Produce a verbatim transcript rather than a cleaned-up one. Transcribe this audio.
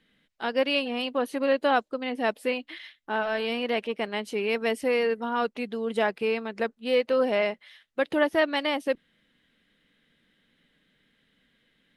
अगर ये यहीं पॉसिबल है तो आपको मेरे हिसाब से अ, यहीं रह के करना चाहिए। वैसे वहाँ उतनी दूर जाके मतलब ये तो है, बट थोड़ा सा मैंने ऐसे